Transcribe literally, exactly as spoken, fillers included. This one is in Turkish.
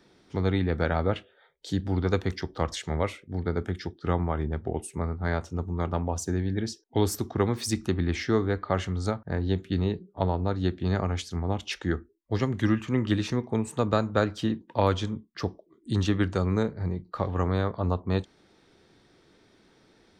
ile beraber, ki burada da pek çok tartışma var. Burada da pek çok dram var yine Boltzmann'ın hayatında, bunlardan bahsedebiliriz. Olasılık kuramı fizikle birleşiyor ve karşımıza yepyeni alanlar, yepyeni araştırmalar çıkıyor. Hocam gürültünün gelişimi konusunda ben belki ağacın çok ince bir dalını hani kavramaya, anlatmaya